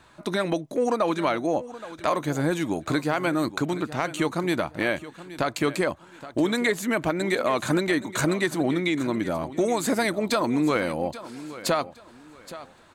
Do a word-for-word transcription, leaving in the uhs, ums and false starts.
또 그냥 뭐 꽁으로 나오지 말고 따로 계산해주고 그렇게 하면은 그분들 다 기억합니다. 예, 다 기억해요. 오는 게 있으면 받는 게 어, 가는 게 있고 가는 게 있으면 오는 게 있는 겁니다. 꽁은 세상에 공짜는 없는 거예요. 자.